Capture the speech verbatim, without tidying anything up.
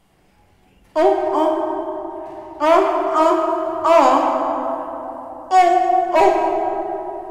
Oh, oh, oh, oh, oh, oh, oh.